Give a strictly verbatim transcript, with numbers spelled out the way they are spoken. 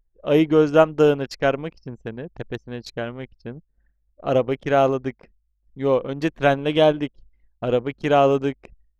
Ayı Gözlem Dağı'na çıkarmak için seni, tepesine çıkarmak için araba kiraladık. Yo, önce trenle geldik. Araba kiraladık.